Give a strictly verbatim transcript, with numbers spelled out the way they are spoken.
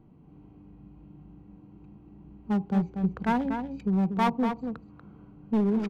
Алтайский край, село Павловск, июль